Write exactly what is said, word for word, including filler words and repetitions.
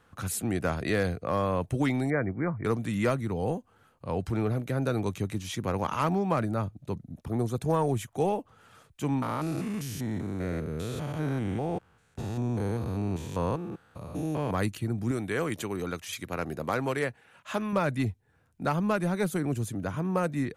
같습니다. 예, 어, 보고 읽는 게 아니고요. 여러분들 이야기로 어, 오프닝을 함께 한다는 거 기억해 주시기 바라고 아무 말이나 또 박명수와 통화하고 싶고 좀 마이키는 무료인데요. 이쪽으로 연락 주시기 바랍니다. 말머리에 한마디 나 한마디 하겠어 이런 거 좋습니다. 한마디